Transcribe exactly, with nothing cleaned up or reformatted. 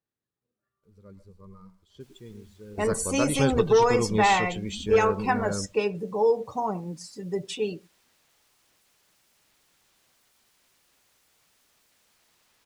zrealizowana szybciej niż zakładaliśmy. Dotyczy to również oczywiście the alchemists gave the gold coins to the chief.